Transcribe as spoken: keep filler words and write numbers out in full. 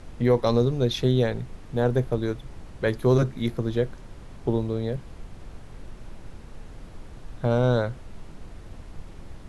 Yok anladım da şey yani. Nerede kalıyordu? Belki o da yıkılacak. Bulunduğun yer. Ha.